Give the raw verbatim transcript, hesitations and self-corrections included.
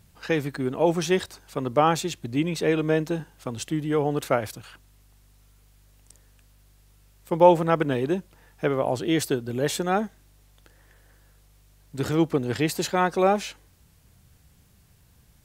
geef ik u een overzicht van de basisbedieningselementen van de Studio honderdvijftig. Van boven naar beneden hebben we als eerste de lessenaar, de geroepen registerschakelaars,